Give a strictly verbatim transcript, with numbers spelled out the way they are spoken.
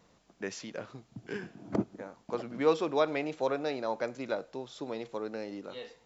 that's it lah. Yeah, cause we also don't want many foreigner in our country lah. Too so many foreigner already lah.